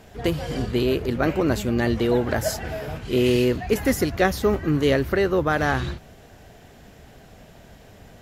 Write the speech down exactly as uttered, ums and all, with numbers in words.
Del Banco Nacional de Obras. Eh, este es el caso de Alfredo Vara